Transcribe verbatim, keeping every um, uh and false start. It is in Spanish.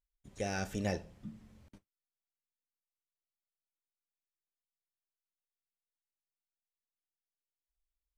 ya final.